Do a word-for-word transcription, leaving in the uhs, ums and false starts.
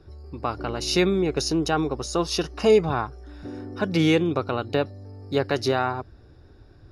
bakala shim ya kesenjam ke pesau sirkai ba hadian bakala dep ya kajab